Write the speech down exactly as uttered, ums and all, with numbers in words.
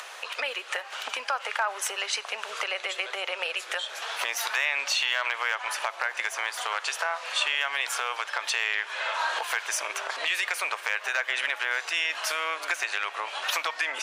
Merită. Din toate cauzele și din punctele de vedere merită. Fiind student și am nevoie acum să fac practică semestrul acesta și am venit să văd cam ce oferte sunt. Eu zic că sunt oferte, dacă ești bine pregătit, îți găsești de lucru. Sunt optimist.